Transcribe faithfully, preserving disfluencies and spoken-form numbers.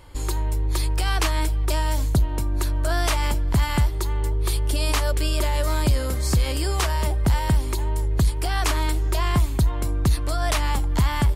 Got my, yeah, but I, I can't help it, I want you, say you right. I got my, yeah, but I, I